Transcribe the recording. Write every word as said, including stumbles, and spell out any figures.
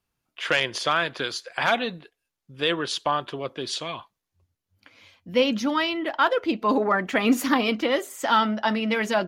trained scientists. How did they respond to what they saw? They joined other people who weren't trained scientists. Um, I mean, there's a